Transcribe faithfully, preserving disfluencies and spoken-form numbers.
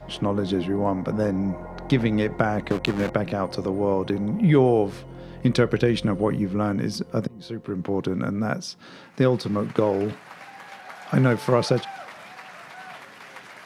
much knowledge as you want, but then giving it back or giving it back out to the world in your interpretation of what you've learned is, I think, super important, and that's the ultimate goal. I know for us,